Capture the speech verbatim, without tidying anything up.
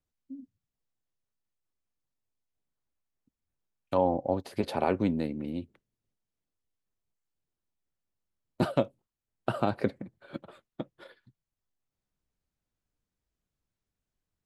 어, 어, 되게 잘 알고 있네, 이미. 아, 그래.